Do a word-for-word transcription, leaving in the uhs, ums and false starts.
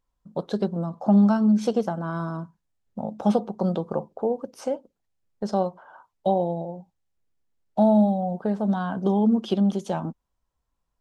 어떻게 보면 건강식이잖아. 뭐 버섯볶음도 그렇고, 그치? 그래서 어, 어, 그래서 막 너무 기름지지 않고